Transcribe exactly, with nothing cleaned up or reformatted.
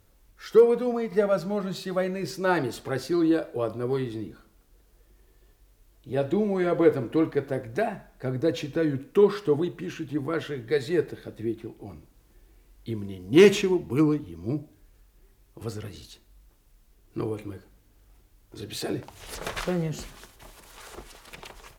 «Что вы думаете о возможности войны с нами?» – спросил я у одного из них. «Я думаю об этом только тогда, когда читаю то, что вы пишете в ваших газетах», – ответил он. И мне нечего было ему возразить. Ну вот мы записали? Конечно.